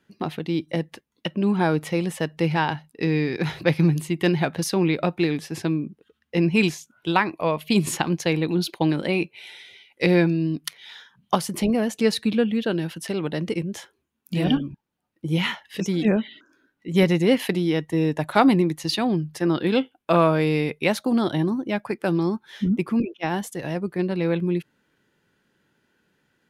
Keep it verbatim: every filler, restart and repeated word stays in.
mig, fordi at, at nu har jeg jo italesat det her, øh, hvad kan man sige, den her personlige oplevelse, som en helt lang og fin samtale udsprunget af. Øhm, og så tænker jeg også lige at skylde lytterne og fortælle, hvordan det endte. Ja, øhm, ja fordi... Ja, det er det, fordi at, øh, der kom en invitation til noget øl, og øh, jeg skulle noget andet. Jeg kunne ikke være med. Mm. Det kunne min kæreste, og jeg begyndte at lave alt muligt.